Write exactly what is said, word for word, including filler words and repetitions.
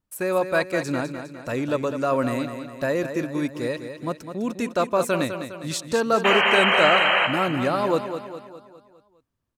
ಸೇವಾ ಪ್ಯಾಕೇಜ್ನಾಗ್ ತೈಲ ಬದ್ಲಾವಣೆ, ಟೈರ್ ತಿರ್ಗುವಿಕೆ ಮತ್ ಪೂರ್ತಿ ತಪಾಸಣೆ ಇಷ್ಟೆಲ್ಲಾ ಬರುತ್ತೆ ಅಂತ ನಾನ್ ಯಾವತ್